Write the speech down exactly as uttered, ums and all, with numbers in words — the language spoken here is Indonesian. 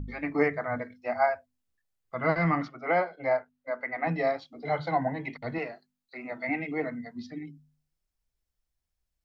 misalnya gue karena ada kerjaan, padahal emang sebetulnya nggak nggak pengen aja, sebetulnya harusnya ngomongnya gitu aja ya, kayak nggak pengen nih gue lagi nggak bisa nih.